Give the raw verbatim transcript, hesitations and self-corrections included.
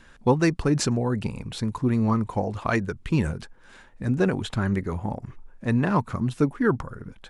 Well, they played some more games, including one called Hide the Peanut, and then it was time to go home. And now comes the queer part of it.